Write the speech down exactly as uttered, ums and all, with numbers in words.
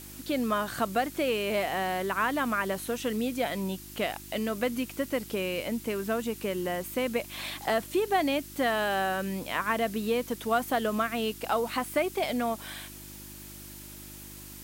يمكن ما خبرتي العالم على السوشيال ميديا انك انه بدك تتركي انت وزوجك السابق، في بنات عربيات تواصلوا معك او حسيتي انه